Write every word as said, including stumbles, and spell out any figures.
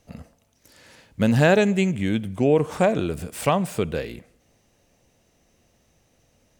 Men Herren din Gud går själv framför dig